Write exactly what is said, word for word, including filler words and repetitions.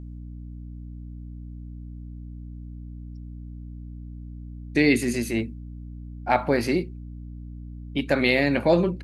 Sí, sí, sí, sí. Ah, pues sí. Y también juegos